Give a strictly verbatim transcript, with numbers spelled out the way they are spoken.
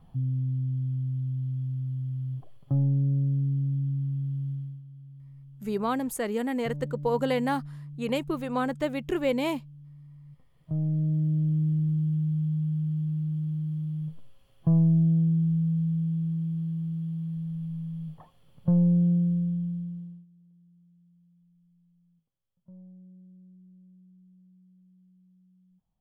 விமானம் சரியான நேரத்துக்கு போகலைன்னா இணைப்பு விமானத்தை விட்டுருவேனே.